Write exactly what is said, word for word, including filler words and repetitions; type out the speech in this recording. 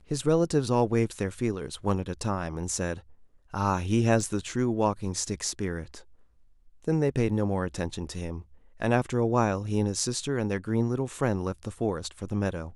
His relatives all waved their feelers one at a time and said, "Ah, he has the true walking stick spirit." Then they paid no more attention to him, and after a while he and his sister and their green little friend left the forest for the meadow.